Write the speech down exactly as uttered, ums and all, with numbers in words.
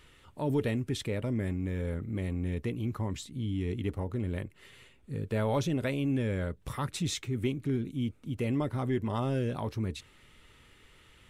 og hvordan beskatter man, øh, man den indkomst i, i det pågældende land. Der er jo også en ren øh, praktisk vinkel. I, I Danmark har vi et meget automatisk